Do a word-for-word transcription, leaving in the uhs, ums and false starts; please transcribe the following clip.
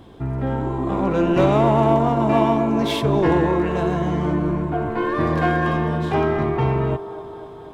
All along the shoreline,